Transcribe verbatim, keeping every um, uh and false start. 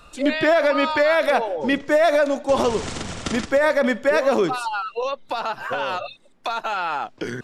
Me pega, me pega! Me pega no colo! Me pega, me pega, Ruth! Opa! Opa! Opa!